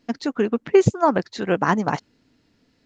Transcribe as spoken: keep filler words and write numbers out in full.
맥주 그리고 필스너 맥주를 많이 마시.